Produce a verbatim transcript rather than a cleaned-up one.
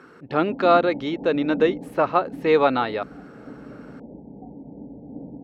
ಢಂಕಾರ ಗೀತ ನಿನದೈ ಸಹ ಸೇವನಾಯ